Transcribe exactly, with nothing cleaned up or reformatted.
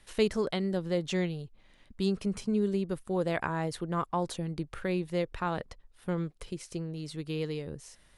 fatal end of their journey, being continually before their eyes, would not alter and deprave their palate from tasting these regalios.